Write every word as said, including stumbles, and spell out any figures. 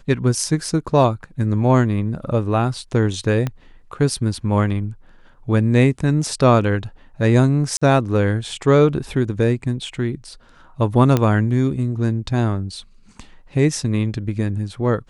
It was six o'clock in the morning of last Thursday, Christmas morning, when Nathan Stoddard, a young saddler, strode through the vacant streets of one of our New England towns, hastening to begin his work.